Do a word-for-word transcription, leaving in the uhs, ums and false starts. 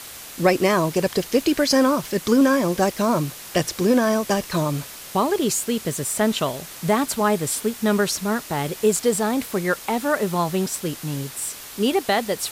Right now, get up to fifty percent off at Blue Nile dot com. That's Blue Nile dot com. Quality sleep is essential. That's why the Sleep Number Smart Bed is designed for your ever-evolving sleep needs. Need a bed that's